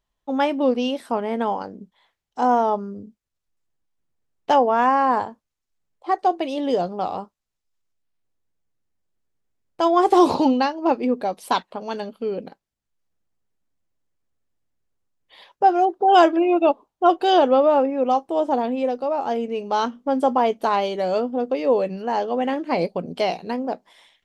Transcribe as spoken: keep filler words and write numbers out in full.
คงไม่บูลลี่เขาแน่นอนเอ่อแต่ว่าถ้าต้องเป็นอีเหลืองเหรอต้องว่าต้องคงนั่งแบบอยู่กับสัตว์ทั้งวันทั้งคืนอะแบบเราเกิดมาอยู่กับเราเกิดมาแบบอยู่รอบตัวสัตว์ทั้งทีแล้วก็แบบเอาจริงๆปะมันสบายใจเนอะแล้วก็อยู่นั่นแหละก็ไปนั่งไถขนแกะนั่งแบบ